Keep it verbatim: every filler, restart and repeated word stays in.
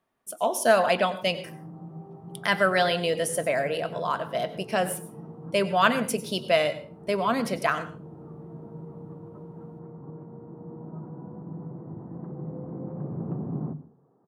Also, I don't think ever really knew the severity of a lot of it because they wanted to keep it, they wanted to down.